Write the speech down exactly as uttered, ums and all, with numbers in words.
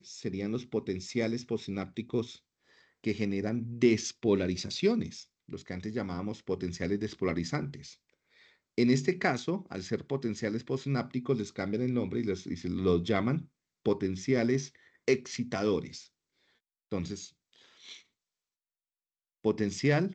serían los potenciales postsinápticos que generan despolarizaciones, los que antes llamábamos potenciales despolarizantes. En este caso, al ser potenciales postsinápticos, les cambian el nombre y, les, y se los llaman potenciales excitadores. Entonces, potencial